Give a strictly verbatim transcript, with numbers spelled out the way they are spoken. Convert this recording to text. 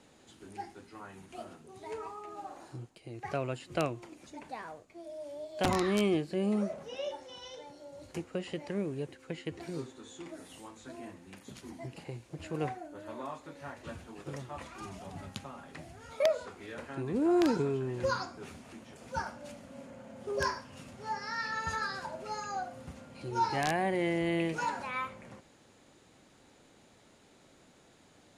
OK， 倒了去倒。去倒。倒呢，see? They push it through. You have to push it through. OK， 我出了。Ooh. You got it.